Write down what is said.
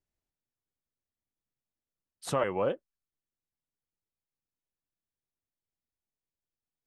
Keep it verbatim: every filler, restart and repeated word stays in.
Sorry, what?